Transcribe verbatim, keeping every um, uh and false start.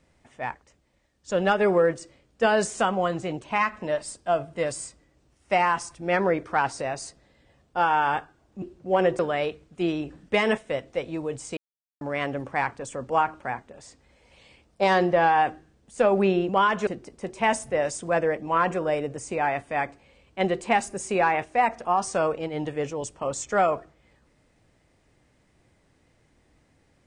effect. So in other words, does someone's intactness of this fast memory process uh, want to delay the benefit that you would see from random practice or block practice? And uh, so we modulated to, to test this, whether it modulated the C I effect, and to test the C I effect also in individuals post-stroke.